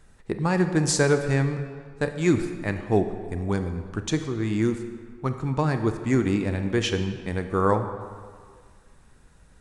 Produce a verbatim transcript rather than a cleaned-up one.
It might have been said of him that youth and hope in women, particularly youth, when combined with beauty and ambition in a girl,